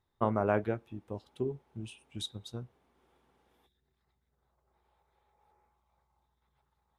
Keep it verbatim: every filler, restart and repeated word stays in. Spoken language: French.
En Malaga puis Porto, juste, juste comme ça.